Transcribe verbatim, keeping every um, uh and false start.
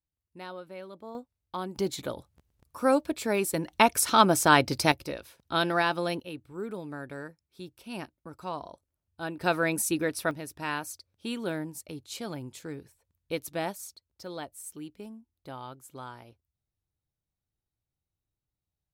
Now available on digital. Crowe portrays an ex-homicide detective unraveling a brutal murder he can't recall. Uncovering secrets from his past, he learns a chilling truth. It's best to let sleeping dogs lie.